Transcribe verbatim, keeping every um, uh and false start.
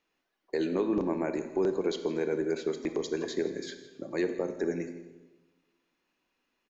El nódulo mamario puede corresponder a diversos tipos de lesiones, la mayor parte benigna.